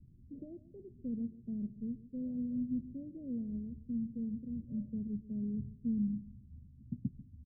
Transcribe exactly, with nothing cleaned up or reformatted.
Dos terceras partes de la longitud del lago se encuentran en territorio chino.